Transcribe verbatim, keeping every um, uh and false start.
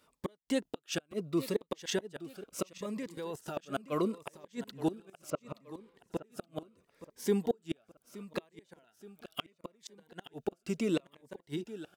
प्रत्येक पक्षाने दुसऱ्या पक्षाच्या संबंधित व्यवस्थापनाकडून आयोजित गोल सभा, परिसंवाद, सिम्पोजिया, कार्यशाळा आणि परिषदांना उपस्थिती लावण्यासाठी